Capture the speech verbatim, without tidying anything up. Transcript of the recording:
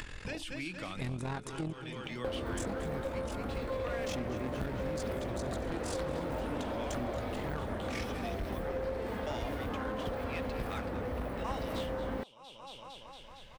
This week on and that in your experience, she will be very easy to suspect to a character. All returns to the anti-Paulus.